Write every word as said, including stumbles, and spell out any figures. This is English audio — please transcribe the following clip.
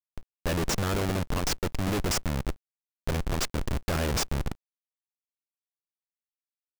that it's not only possible to live a smooth, but impossible to die a smooth.